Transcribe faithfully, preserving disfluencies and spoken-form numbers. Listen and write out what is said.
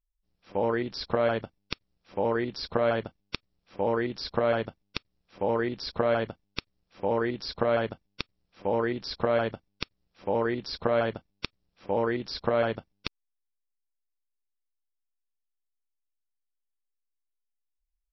For each scribe. For each scribe. For each scribe. For each scribe. For each scribe. For each scribe. For each scribe. For each scribe.